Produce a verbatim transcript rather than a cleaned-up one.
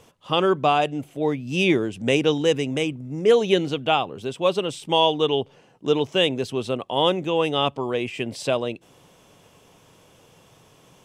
Hunter Biden, for years, made a living, made millions of dollars. This wasn't a small little little thing. This was an ongoing operation selling